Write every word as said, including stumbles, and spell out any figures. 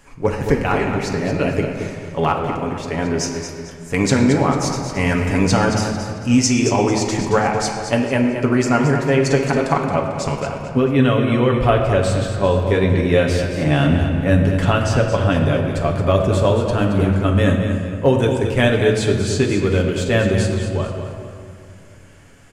What I think I understand, and I think a lot of people understand, is things are nuanced and things aren't easy always to grasp. And and the reason I'm here today is to kind of talk about some of that. Well, you know, your podcast is called Getting to Yes and, and the concept behind that, we talk about this all the time when you come in. Oh, that the candidates or the city would understand this is what?